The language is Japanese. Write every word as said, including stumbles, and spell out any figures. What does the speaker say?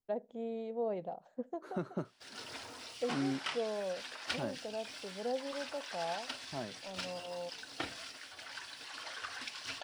ラッキーボーイだ。え、結に、構、なはい、んかだってブラジルとか、はい。あの、